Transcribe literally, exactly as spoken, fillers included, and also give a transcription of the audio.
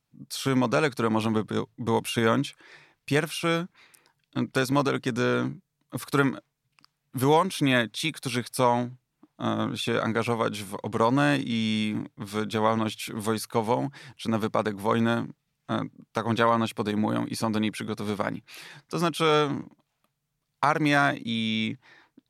trzy modele, które można by było przyjąć. Pierwszy to jest model, kiedy, w którym wyłącznie ci, którzy chcą się angażować w obronę i w działalność wojskową, czy na wypadek wojny, taką działalność podejmują i są do niej przygotowywani. To znaczy armia i